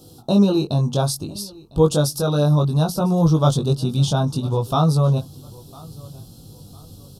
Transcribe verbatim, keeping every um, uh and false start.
Emily and Justice. Počas celého dňa sa môžu vaše deti vyšantiť vo fanzóne